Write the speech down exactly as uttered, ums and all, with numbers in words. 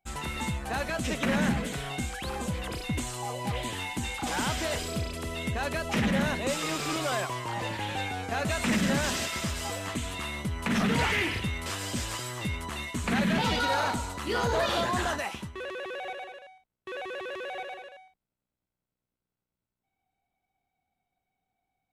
かかってきな。待て。かかってきな。遠慮するなよ。かかってきな。波動拳。かかってきな。まとめたもんだぜ。